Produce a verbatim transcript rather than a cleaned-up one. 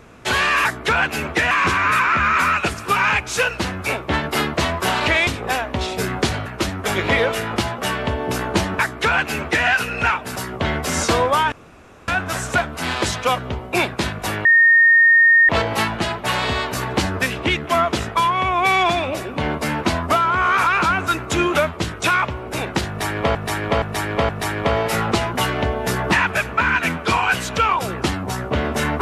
I couldn't get satisfaction. Can't catch you here. I couldn't get enough, so I had to self-destruct. Mm. The heat was on, rising to the top. Mm. Everybody going strong.